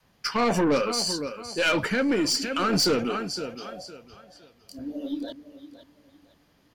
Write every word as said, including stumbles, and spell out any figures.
Travelers, the alchemist answered.